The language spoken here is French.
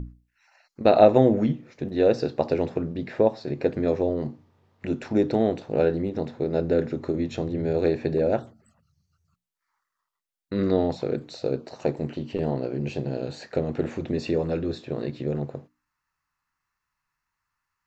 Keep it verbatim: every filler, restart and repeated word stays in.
Bah avant oui, je te dirais, ça se partage entre le Big Four, c'est les quatre meilleurs joueurs de tous les temps, entre à la limite entre Nadal, Djokovic, Andy Murray et Federer. Non, ça va être, ça va être très compliqué, hein. On avait une géné- c'est comme un peu le foot Messi et Ronaldo si tu veux un équivalent quoi.